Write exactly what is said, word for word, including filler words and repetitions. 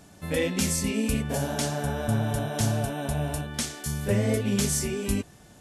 Felicidad, felicidad.